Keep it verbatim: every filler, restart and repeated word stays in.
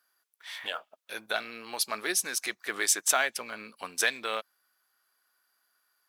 Ja. Äh, dann muss man wissen, es gibt gewisse Zeitungen und Sender